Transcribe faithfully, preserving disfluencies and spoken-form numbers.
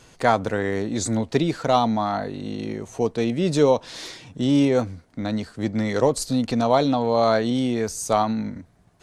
кадры изнутри храма, и фото, и видео, и на них видны родственники Навального и сам